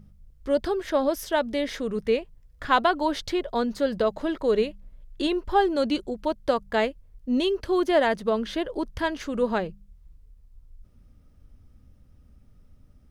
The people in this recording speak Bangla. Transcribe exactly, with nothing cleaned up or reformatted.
প্রথম সহস্রাব্দের শুরুতে, খাবা গোষ্ঠীর অঞ্চল দখল করে ইম্ফল নদী উপত্যকায় নিংথৌজা রাজবংশের উত্থান শুরু হয়।